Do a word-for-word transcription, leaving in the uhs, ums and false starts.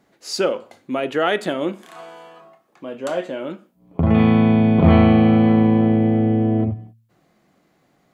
So my dry tone, my dry tone